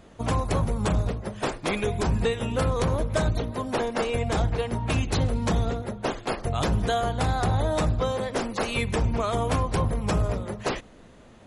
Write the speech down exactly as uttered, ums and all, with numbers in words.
నిన్ను గుండెల్లో దాచుకున్ననే నా కంటి చెమ్మ అందాల పరంజీ బొమ్మ